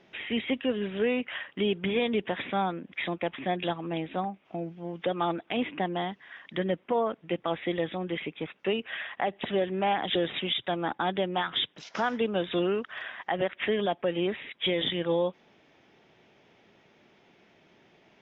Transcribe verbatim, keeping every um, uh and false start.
C'est sécuriser les biens des personnes qui sont absentes de leur maison. On vous demande instamment de ne pas dépasser la zone de sécurité. Actuellement, je suis justement en démarche pour prendre des mesures, avertir la police qui agira